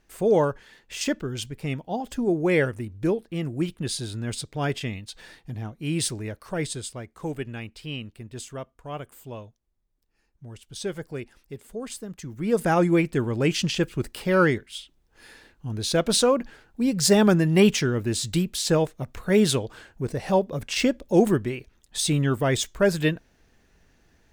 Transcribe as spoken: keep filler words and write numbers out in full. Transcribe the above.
Four, shippers became all too aware of the built-in weaknesses in their supply chains and how easily a crisis like COVID nineteen can disrupt product flow. More specifically, it forced them to reevaluate their relationships with carriers. On this episode, we examine the nature of this deep self-appraisal with the help of Chip Overby, Senior Vice President.